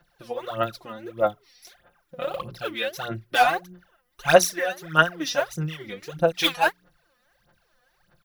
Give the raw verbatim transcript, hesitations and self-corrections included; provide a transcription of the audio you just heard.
اتفاق ناراحت کننده و طبیعتاً بعد تسلیت من به شخص نمیگم، چون تا چون تا